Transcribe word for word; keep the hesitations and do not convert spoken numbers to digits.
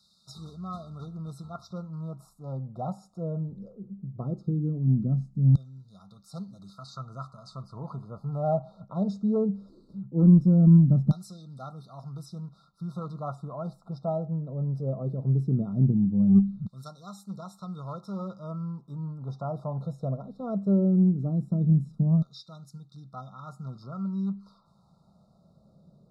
wie immer in regelmäßigen Abständen jetzt äh, Gastbeiträge ähm, und Gast, äh, ja, Dozenten hätte ich fast schon gesagt, da ist schon zu hoch gegriffen, äh, einspielen und ähm, das Ganze eben dadurch auch ein bisschen vielfältiger für euch gestalten und äh, euch auch ein bisschen mehr einbinden wollen. Unseren ersten Gast haben wir heute ähm, in Gestalt von Christian Reichert, äh, seines Zeichens Vorstandsmitglied bei Arsenal Germany.